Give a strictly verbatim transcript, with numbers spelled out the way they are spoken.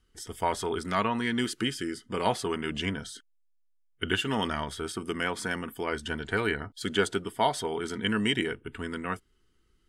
The fossil is not only a new species, but also a new genus. Additional analysis of the male salmon fly's genitalia suggested the fossil is an intermediate between the North